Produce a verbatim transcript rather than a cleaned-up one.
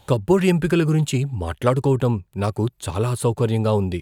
Cupboard ఎంపికల గురించి మాట్లాడుకోవటం నాకు చాలా అసౌకర్యంగా ఉంది.